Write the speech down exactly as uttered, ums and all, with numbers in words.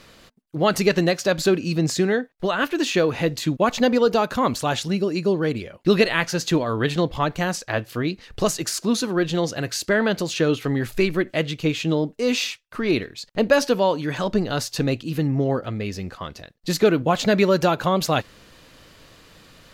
Want to get the next episode even sooner? Well, after the show, head to watchnebula.com slash Legal Eagle Radio. You'll get access to our original podcast ad-free, plus exclusive originals and experimental shows from your favorite educational-ish creators. And best of all, you're helping us to make even more amazing content. Just go to watchnebula.com slash